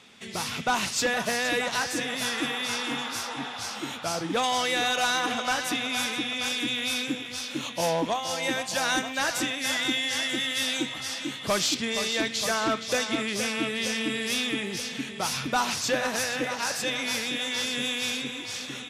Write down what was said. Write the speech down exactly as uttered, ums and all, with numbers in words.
به به چه هیئتی دریای رحمتی آقای جنتی کاشکی یک شب بگی به به چه هیئتی